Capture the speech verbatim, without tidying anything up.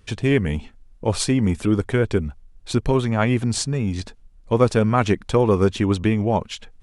should hear me, or see me through the curtain, supposing I even sneezed, or that her magic told her that she was being watched.